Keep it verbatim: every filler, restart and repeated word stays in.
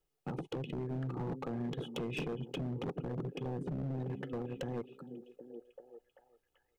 After leaving Hawkeye, Stacia returned to private life in Mille Laurel, Iowa.